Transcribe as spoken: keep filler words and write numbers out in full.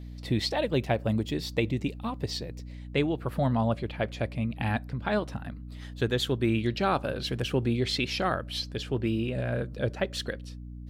To statically typed languages, they do the opposite. They will perform all of your type checking at compile time. So this will be your Javas, or this will be your C Sharps. This will be a, a TypeScript.